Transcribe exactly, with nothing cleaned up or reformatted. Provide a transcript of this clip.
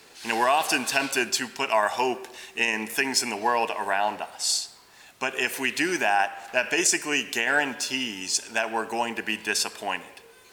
You know, we're often tempted to put our hope in things in the world around us. But if we do that, that basically guarantees that we're going to be disappointed.